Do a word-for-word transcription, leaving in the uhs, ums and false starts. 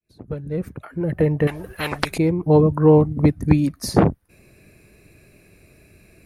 The walls were left unattended and became overgrown with weeds.